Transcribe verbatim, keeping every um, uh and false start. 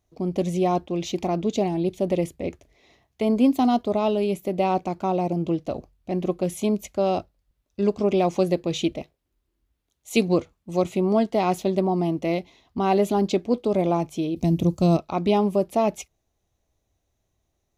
cu întârziatul și traducerea în lipsă de respect, tendința naturală este de a ataca la rândul tău, pentru că simți că lucrurile au fost depășite. Sigur, vor fi multe astfel de momente, mai ales la începutul relației, pentru că abia învățați